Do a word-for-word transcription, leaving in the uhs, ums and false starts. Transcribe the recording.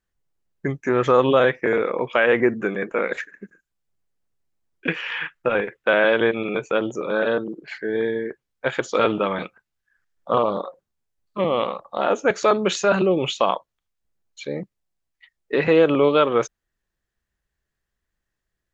انت ما شاء الله عليك واقعية جدا يعني. تمام. طيب تعالي نسأل سؤال في آخر سؤال ده معانا. اه اه أسألك سؤال مش سهل ومش صعب. ماشي. ايه هي اللغة الرسمية